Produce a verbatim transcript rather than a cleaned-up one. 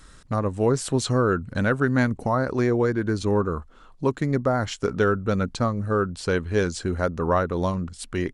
Not a voice was heard, and every man quietly awaited his order, looking abashed that there had been a tongue heard save his who had the right alone to speak.